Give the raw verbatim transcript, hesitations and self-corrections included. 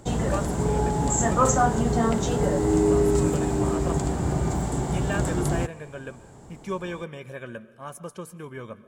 എല്ലാ വ്യവസായ രംഗങ്ങളിലും നിത്യോപയോഗ മേഖലകളിലും ആസ്ബസ്റ്റോസിന്റെ ഉപയോഗം